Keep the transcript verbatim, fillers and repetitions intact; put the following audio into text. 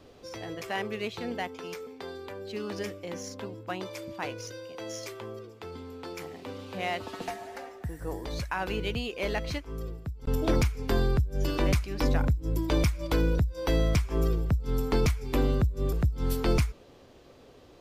and the time duration that he chooses is two point five seconds. And here goes. Are we ready, Lakshit? Yeah. So let you start.